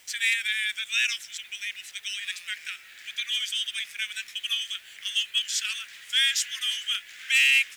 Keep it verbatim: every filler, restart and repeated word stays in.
Today, the, the let-off was unbelievable for the goal, you'd expect that. But the noise all the way through and then coming over. I love Mo Salah. First one over. Big